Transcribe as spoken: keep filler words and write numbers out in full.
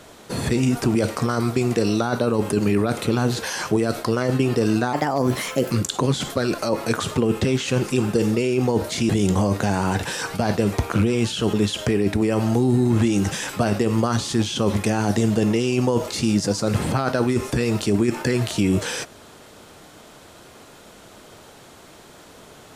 faith, we are climbing the ladder of the miraculous. We are climbing the ladder of gospel of exploitation in the name of Jesus, oh God. By the grace of the Spirit, we are moving by the mercies of God in the name of Jesus. And Father, we thank you. We thank you.